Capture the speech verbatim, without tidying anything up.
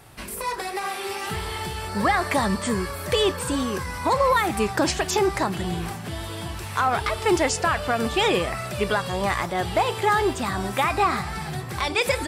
Welcome to P T Homoide Construction Company. Our adventure start from here. Di belakangnya ada background jam gadang. And this is